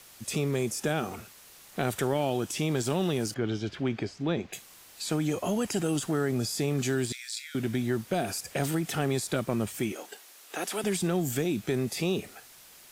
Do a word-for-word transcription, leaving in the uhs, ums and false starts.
teammates down. After all, a team is only as good as its weakest link. So you owe it to those wearing the same jersey as you to be your best every time you step on the field. That's why there's no vape in team.